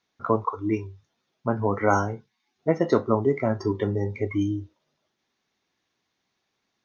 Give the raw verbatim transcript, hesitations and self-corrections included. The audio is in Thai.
โจรขนลิงมันโหดร้ายและจะจบลงด้วยการถูกดำเนินคดี